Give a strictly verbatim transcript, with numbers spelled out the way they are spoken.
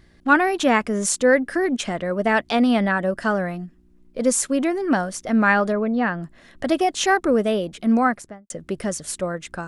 Monterey Jack is a stirred curd cheddar without any annatto coloring. It is sweeter than most and milder when young, but it gets sharper with age and more expensive because of storage costs.